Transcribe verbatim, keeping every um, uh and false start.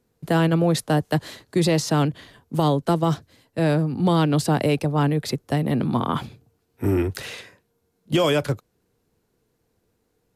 Pitää aina muistaa, että kyseessä on valtava ö, maanosa eikä vaan yksittäinen maa. Hmm. Joo, jatka.